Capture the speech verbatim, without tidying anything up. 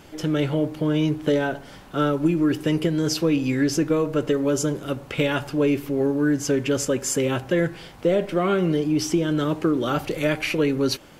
To my whole point that uh, we were thinking this way years ago, but there wasn't a pathway forward, so it just like sat there. That drawing that you see on the upper left actually was